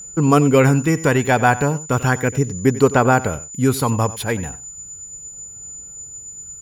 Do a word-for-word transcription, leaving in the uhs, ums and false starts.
मनगढन्ते तरिकाबाट तथाकथित विद्वताबाट यो सम्भव छैन।